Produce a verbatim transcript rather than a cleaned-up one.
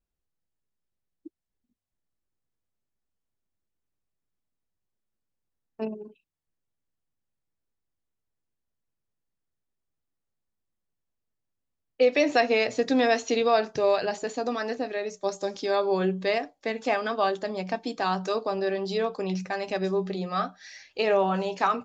Mm. E pensa che se tu mi avessi rivolto la stessa domanda ti avrei risposto anch'io la volpe, perché una volta mi è capitato, quando ero in giro con il cane che avevo prima, ero nei campi